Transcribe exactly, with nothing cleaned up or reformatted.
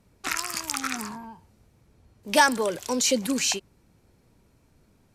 Gumball, on się dusi.